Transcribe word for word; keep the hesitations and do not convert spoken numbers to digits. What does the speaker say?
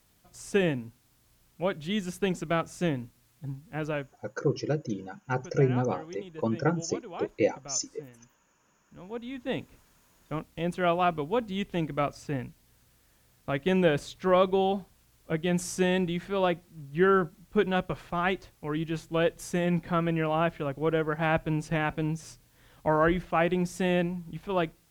sin, what Jesus thinks about sin. And as I a croce latina a tre navate con transetto e abside. Now, what do you think? Don't answer out loud, but what do you think about sin? Like in the struggle against sin, do you feel like you're putting up a fight, or you just let sin come in your life? You're like, whatever happens, happens. Or are you fighting sin? You feel like